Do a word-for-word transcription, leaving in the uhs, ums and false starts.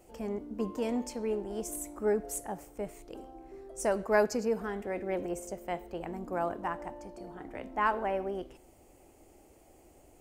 can begin to release groups of fifty. So grow to two hundred, release to fifty, and then grow it back up to two hundred. That way we